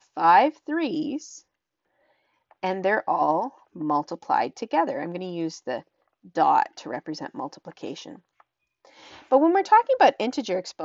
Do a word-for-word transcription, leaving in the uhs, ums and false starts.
five threes, and they're all multiplied together. I'm going to use the dot to represent multiplication. But when we're talking about integer exponents,